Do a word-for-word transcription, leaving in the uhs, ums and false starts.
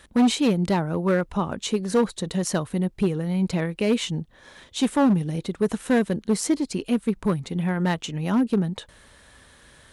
When she and Darrow were apart, she exhausted herself in appeal and interrogation. She formulated with a fervent lucidity every point in her imaginary argument.